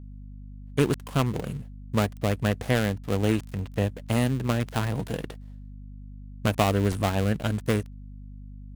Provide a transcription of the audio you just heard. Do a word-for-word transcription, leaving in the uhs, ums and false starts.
It was crumbling, much like my parents' relationship and my childhood. My father was violent, unfaithful,